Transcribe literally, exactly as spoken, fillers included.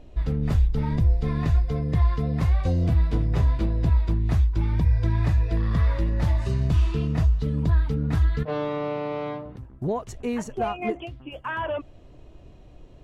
What is I that? Li- get you out of-